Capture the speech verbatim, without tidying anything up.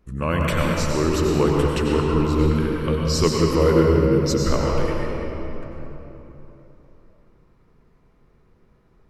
Nine councillors elected to represent an unsubdivided municipality.